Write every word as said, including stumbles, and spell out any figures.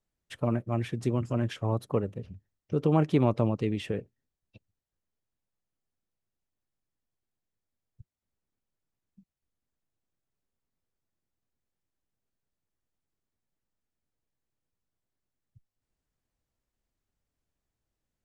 অনেক মানুষের জীবনকে অনেক সহজ করে দেয়। তো তোমার কি মতামত এই বিষয়ে?